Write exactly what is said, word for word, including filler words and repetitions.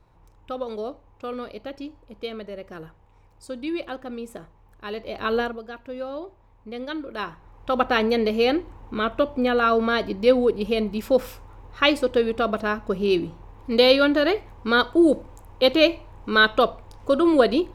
toɓo ngo tolno e tati e temedere kala so diwi alkamisa alet e allarba gartoyowo nde ganduɗa toɓata ñande hen ma top ñalawmaji dewoji hen di foof hay so tawi toɓata ko heewi nde yontere ma ɓuuɓ ete ma top ko ɗum waɗi